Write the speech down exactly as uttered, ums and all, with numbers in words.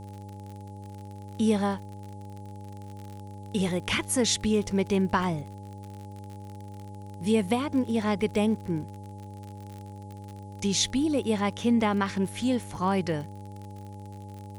Ihre... Ihre Katze spielt mit dem Ball. Wir werden ihrer gedenken. Die Spiele ihrer Kinder machen viel Freude.